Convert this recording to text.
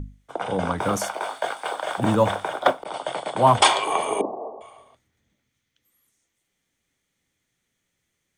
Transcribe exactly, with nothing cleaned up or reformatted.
Oh my god. Đi rồi. Wow.